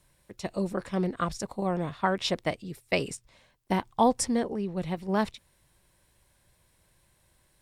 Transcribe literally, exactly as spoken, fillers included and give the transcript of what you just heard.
to overcome an obstacle or a hardship that you faced that ultimately would have left